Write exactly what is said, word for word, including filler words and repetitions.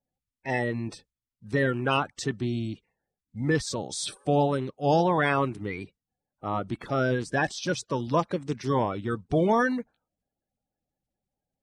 and there not to be missiles falling all around me, uh, because that's just the luck of the draw. You're born